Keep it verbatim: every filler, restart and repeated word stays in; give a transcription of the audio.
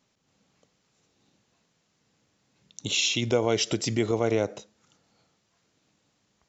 ищи давай что тебе говорят